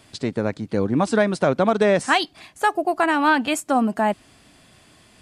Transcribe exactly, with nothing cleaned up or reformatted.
していただいておりますライムスター歌丸です。はい、さあここからはゲストを迎え